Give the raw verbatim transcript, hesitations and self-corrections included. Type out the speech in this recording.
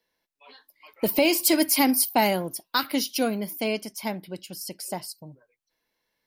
The first two attempts failed; Akers joined the third attempt, which was successful.